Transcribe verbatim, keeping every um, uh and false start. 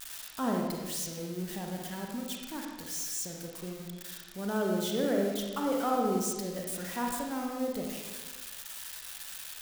I dare say you haven't had much practice, said the Queen. When I was your age, I always did it for half an hour a day.